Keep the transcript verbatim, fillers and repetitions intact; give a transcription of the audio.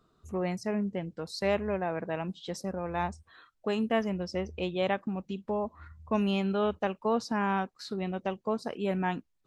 influencer o intentó serlo, la verdad la muchacha cerró las cuentas, entonces ella era como tipo comiendo tal cosa, subiendo tal cosa y el man